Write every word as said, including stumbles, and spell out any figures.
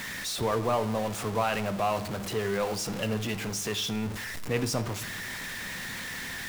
who are well known for writing about materials and energy transition, maybe some prof